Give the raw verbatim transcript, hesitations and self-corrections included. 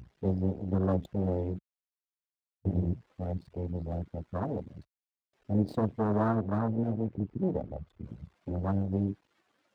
the, the electoral landscape is like that for all of us. And so for a while, why don't we compete at election? You know, why don't we